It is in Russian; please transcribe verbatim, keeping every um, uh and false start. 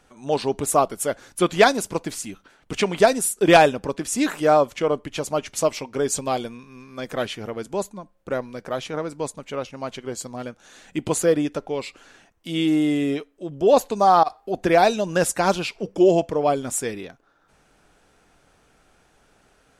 можу описати. Це, це от Яніс проти всіх. Причому Яніс реально проти всіх. Я вчора під час матчу писав, що Грейсон Аллен найкращий гравець Бостона. Прям найкращий гравець Бостона в вчорашньому матчі Грейсон Аллен. І по серії також. І у Бостона от реально не скажеш, у кого провальна серія.